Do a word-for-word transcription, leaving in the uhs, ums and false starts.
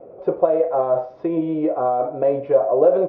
to play a C uh, major eleven